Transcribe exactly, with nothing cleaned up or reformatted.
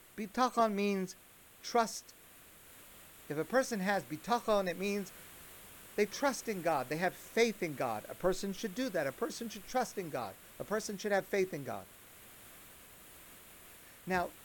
Bitachon means trust. If a person has bitachon, it means they trust in God. They have faith in God. A person should do that. A person should trust in God. A person should have faith in God. Now,